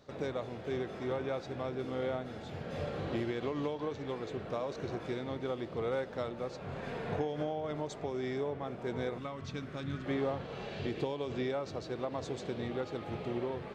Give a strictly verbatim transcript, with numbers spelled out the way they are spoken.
De la Junta Directiva ya hace más de nueve años y ver los logros y los resultados que se tienen hoy de la licorera de Caldas, cómo hemos podido mantenerla ochenta años viva y todos los días hacerla más sostenible hacia el futuro.